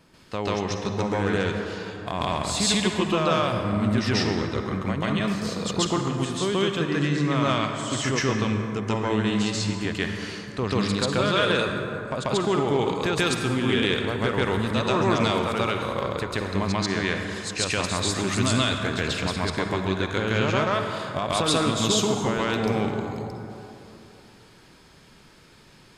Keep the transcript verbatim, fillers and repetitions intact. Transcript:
того, того что добавляют. А, силику туда, дешевый такой компонент. Сколько, сколько будет стоить эта резина с учетом добавления силики, тоже, тоже не сказали. Поскольку тесты были, во-первых, внедорожные, а во-вторых, те, кто в Москве сейчас нас слушает, знают, какая сейчас в Москве погода, какая жара, абсолютно сухо, поэтому